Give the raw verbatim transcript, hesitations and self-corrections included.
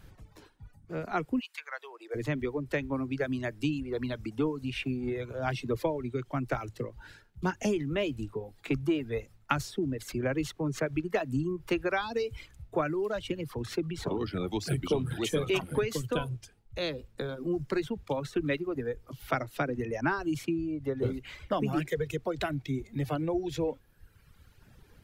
Eh, alcuni integratori, per esempio, contengono vitamina D, vitamina B dodici, acido folico e quant'altro, ma è il medico che deve assumersi la responsabilità di integrare qualora ce ne fosse bisogno. Ce ne fosse bisogno. Come, questo certo, e è questo importante. È eh, un presupposto, il medico deve far fare delle analisi, delle... no, Quindi... ma anche perché poi tanti ne fanno uso